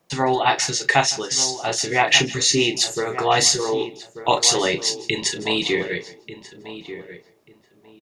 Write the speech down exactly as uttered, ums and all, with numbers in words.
Glycerol acts as a catalyst as the reaction proceeds through a glycerol oxalate intermediary.